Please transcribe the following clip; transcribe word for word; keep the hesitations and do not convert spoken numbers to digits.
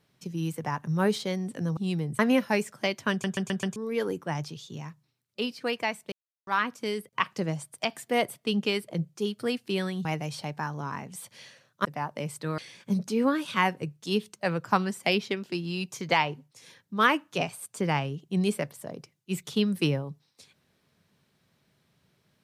interviews about emotions and the humans. I'm your host, Claire Tonton. Really glad you're here. Each week I speak to writers, activists, experts, thinkers, and deeply feeling the way they shape our lives about their story. And do I have a gift of a conversation for you today? My guest today in this episode is Kim Veal.